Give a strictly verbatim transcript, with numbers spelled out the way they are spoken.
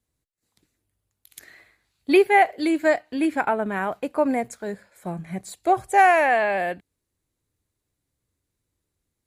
Lieve, lieve, lieve allemaal, ik kom net terug van het sporten.